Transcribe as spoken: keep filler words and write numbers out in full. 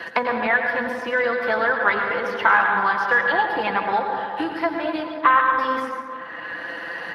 an American serial killer, rapist, child molester, and cannibal who committed at least